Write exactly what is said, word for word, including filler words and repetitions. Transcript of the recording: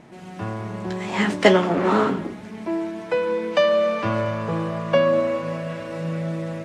I have been all along.